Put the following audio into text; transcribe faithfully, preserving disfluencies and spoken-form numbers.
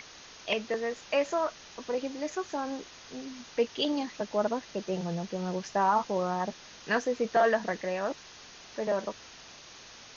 Entonces, eso, por ejemplo, esos son mm, pequeños recuerdos que tengo, ¿no? Que me gustaba jugar, no sé si todos los recreos, pero